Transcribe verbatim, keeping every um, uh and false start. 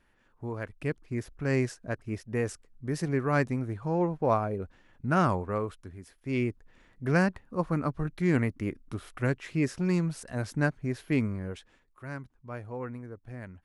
who had kept his place at his desk, busily writing the whole while, now rose to his feet, glad of an opportunity to stretch his limbs and snap his fingers, cramped by holding the pen.